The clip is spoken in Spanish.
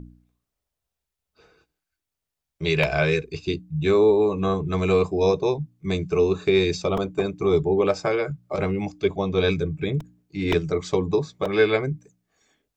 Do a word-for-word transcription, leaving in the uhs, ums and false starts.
Mira, a ver, es que yo no, no me lo he jugado todo, me introduje solamente dentro de poco a la saga, ahora mismo estoy jugando el Elden Ring y el Dark Souls dos paralelamente,